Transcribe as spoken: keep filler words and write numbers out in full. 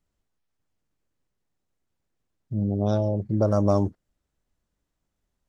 أنا بحب ألعب معاهم.